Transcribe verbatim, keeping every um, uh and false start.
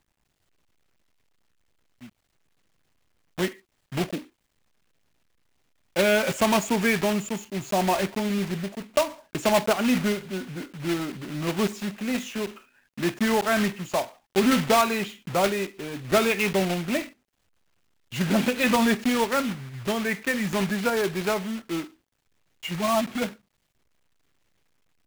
Oui, beaucoup. Euh, ça m'a sauvé dans le sens où ça m'a économisé beaucoup de temps et ça m'a permis de, de, de, de, de me recycler sur les théorèmes et tout ça. Au lieu d'aller d'aller euh, galérer dans l'anglais, je galérais dans les théorèmes dans lesquels ils ont déjà, déjà vu eux. Tu vois un peu?